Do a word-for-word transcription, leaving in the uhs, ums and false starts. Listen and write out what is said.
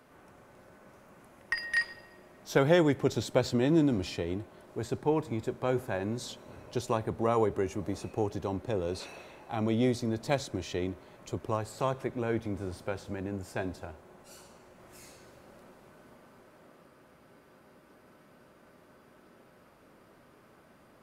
So here we put a specimen in the machine. We're supporting it at both ends, just like a railway bridge would be supported on pillars, and we're using the test machine to apply cyclic loading to the specimen in the centre.